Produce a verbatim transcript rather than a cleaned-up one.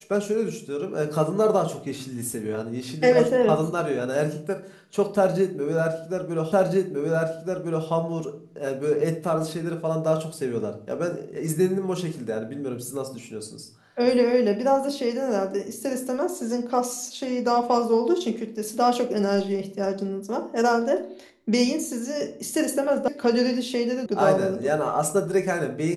Ben şöyle düşünüyorum. e, Kadınlar daha çok yeşilliği seviyor. Yani yeşilliği daha Evet, çok evet. kadınlar yiyor. Yani erkekler çok tercih etmiyor. Böyle erkekler böyle tercih etmiyor. Böyle erkekler böyle hamur, yani böyle et tarzı şeyleri falan daha çok seviyorlar. Ya ben e, izlenimim o şekilde yani. Bilmiyorum siz nasıl düşünüyorsunuz? Öyle öyle. Biraz da şeyden herhalde ister istemez sizin kas şeyi daha fazla olduğu için kütlesi daha çok enerjiye ihtiyacınız var. Herhalde beyin sizi ister istemez daha kalorili şeyleri Aynen. gıdaları. Yani aslında direkt aynen beyin